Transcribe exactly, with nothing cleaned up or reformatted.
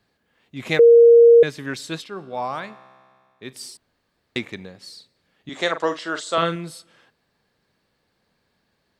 You can't of your sister. Why? It's nakedness. You can't approach your sons